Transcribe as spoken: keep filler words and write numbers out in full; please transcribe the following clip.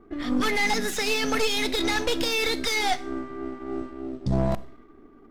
உன்னால செய்ய முடியும், எனக்கு நம்பிக்கை இருக்கு.